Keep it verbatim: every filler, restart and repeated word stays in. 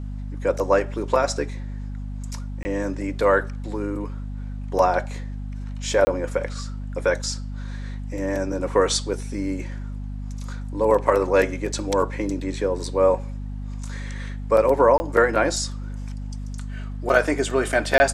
You've got the light blue plastic and the dark blue black shadowing effects effects and then of course with the lower part of the leg you get some more painting details as well. But overall, very nice. What I think is really fantastic